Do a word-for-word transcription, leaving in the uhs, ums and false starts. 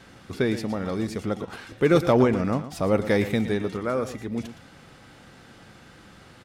Ustedes dicen, bueno, la audiencia flaco. Pero está bueno, ¿no? Saber que hay gente del otro lado, así que mucho...